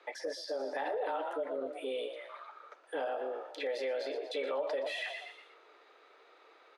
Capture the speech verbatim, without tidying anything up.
Axis, so that output will be um, your zero G voltage